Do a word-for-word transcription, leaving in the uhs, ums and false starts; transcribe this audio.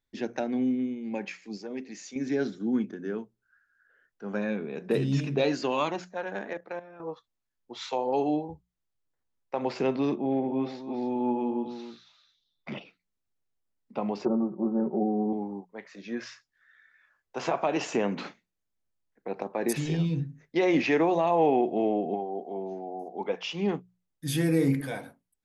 já tá numa difusão entre cinza e azul, entendeu? Então vai, é, de- diz que Sim. dez horas, cara, é para o, o sol tá mostrando os, os tá mostrando os, o, como é que se diz? Tá se aparecendo, é para tá aparecendo. Sim, E aí, gerou lá o, o, o, o, o gatinho? gerei, cara.